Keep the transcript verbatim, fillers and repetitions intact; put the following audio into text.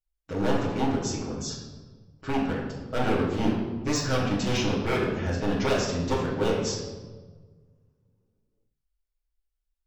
The length of input sequence. Preprint. Under review, this computational burden has been addressed in different ways.